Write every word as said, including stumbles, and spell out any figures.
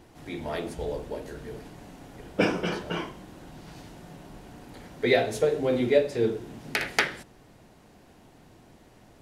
be mindful of what you're doing. You know, so. But yeah, when you get to